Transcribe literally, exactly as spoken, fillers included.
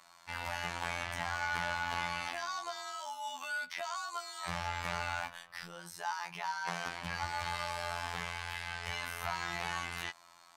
Cause I gotta know if I have to